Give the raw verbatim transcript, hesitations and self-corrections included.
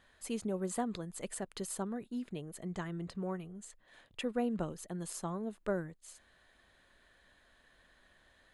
sees no resemblance except to summer evenings and diamond mornings, to rainbows and the song of birds.